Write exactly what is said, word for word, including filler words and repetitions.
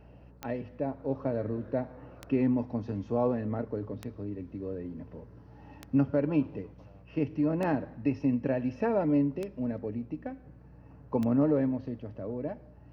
a esta hoja de ruta que hemos consensuado en el marco del Consejo Directivo de INAPOV. Nos permite gestionar descentralizadamente una política, como no lo hemos hecho hasta ahora,